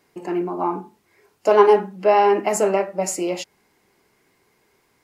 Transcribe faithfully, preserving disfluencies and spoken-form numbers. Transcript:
magam. Talán ebben ez a legveszélyesebb.